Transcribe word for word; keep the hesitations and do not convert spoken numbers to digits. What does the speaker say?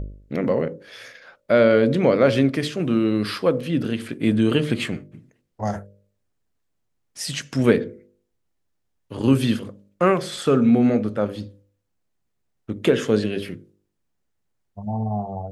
Ah bah ouais. Euh, dis-moi, là, j'ai une question de choix de vie et de, réfl- et de réflexion. Ouais. Si tu pouvais revivre un seul moment de ta vie, lequel choisirais-tu? Ah,